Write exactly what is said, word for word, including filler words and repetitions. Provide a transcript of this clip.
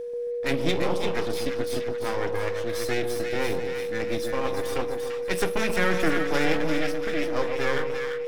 And he also has a secret superpower that actually saves the day, Maggie's father. So it's a fun character to play. I mean, it's pretty out there.